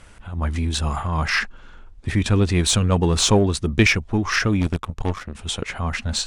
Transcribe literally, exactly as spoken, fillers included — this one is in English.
My views are harsh. The futility of so noble a soul as the bishop will show you the compulsion for such harshness.